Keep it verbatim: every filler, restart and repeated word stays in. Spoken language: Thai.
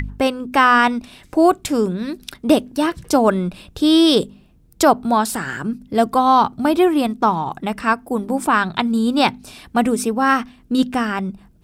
เป็นการพูดถึงเด็กยากจนที่จบม.สาม แล้วก็ไม่ได้เรียนต่อนะคะคุณผู้ฟังอันนี้เนี่ยมาดูซิว่ามีการ